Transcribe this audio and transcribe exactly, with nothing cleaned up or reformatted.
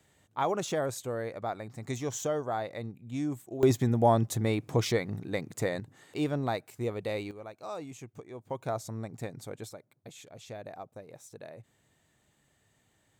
I want to share a story about LinkedIn because you're so right. And you've always been the one to me pushing LinkedIn. Even like the other day, you were like, oh, you should put your podcast on LinkedIn. So I just like, I, sh- I shared it up there yesterday.